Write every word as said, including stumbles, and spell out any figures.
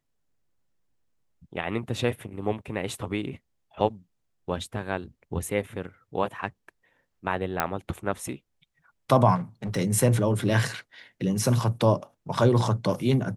يعني انت شايف ان ممكن اعيش طبيعي، حب، واشتغل واسافر واضحك بعد اللي عملته في نفسي؟ طبعا انت انسان في الاول في الاخر. الانسان خطاء وخير الخطائين